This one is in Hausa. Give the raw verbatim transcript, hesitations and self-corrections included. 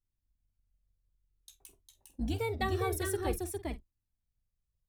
Gidan ɗan Hausa suka